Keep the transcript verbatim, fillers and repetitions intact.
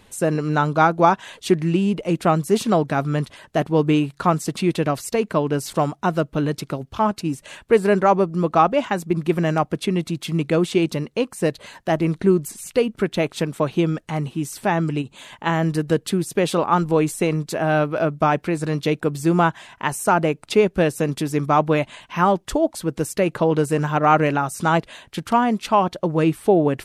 Mnangagwa should lead a transitional government that will be constituted of stakeholders from other political parties. President Robert Mugabe has been given an opportunity to negotiate an exit that includes state protection for him and his family. And the two special envoys sent uh, by President Jacob Zuma as S A D C chairperson to Zimbabwe held talks with the stakeholders in Harare last night to try and chart a way forward